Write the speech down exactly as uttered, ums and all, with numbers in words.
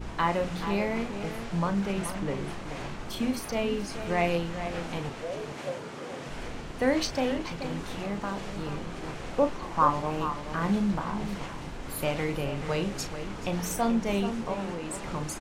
I don't care if Monday's blue, Tuesday's grey, and Thursday I don't care about you, but Friday I'm in love, Saturday wait, and Sunday always comes.